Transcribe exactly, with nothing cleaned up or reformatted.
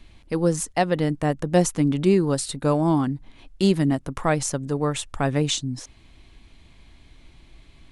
It was evident that the best thing to do was to go on, even at the price of the worst privations.